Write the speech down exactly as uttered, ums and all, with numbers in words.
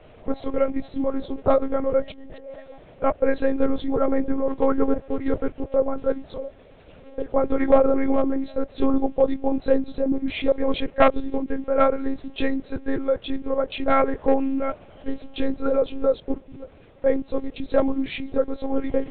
Questo grandissimo risultato che hanno raggiunto rappresentano sicuramente un orgoglio per Forio e per tutta quanta l'isola. Per quanto riguarda noi come amministrazione, con un po' di buonsenso siamo riusciti, abbiamo cercato di contemperare le esigenze del centro vaccinale con le esigenze della società sportiva. Penso che ci siamo riusciti a questo livello.